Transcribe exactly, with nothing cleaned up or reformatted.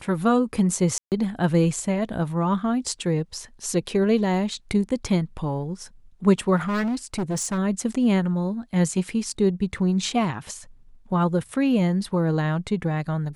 Travois consisted of a set of rawhide strips securely lashed to the tent poles, which were harnessed to the sides of the animal as if he stood between shafts, while the free ends were allowed to drag on the